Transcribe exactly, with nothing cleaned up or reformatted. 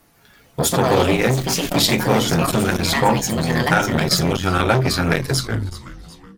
Oztopo horiek fisiko, zentzumenezko, mental nahiz emozionalak izan daitezke.